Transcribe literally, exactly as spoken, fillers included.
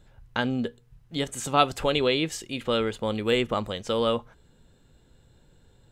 And you have to survive with twenty waves. Each player will respawn a new wave, but I'm playing solo.